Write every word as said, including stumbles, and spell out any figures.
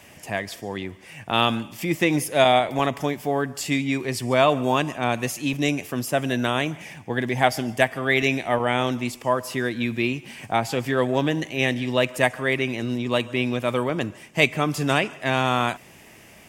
tags for you. Um, a few things uh, I want to point forward to you as well. One, uh, this evening from seven to nine, we're going to be have some decorating around these parts here at U B. Uh, so if you're a woman and you like decorating and you like being with other women, hey, come tonight. Uh,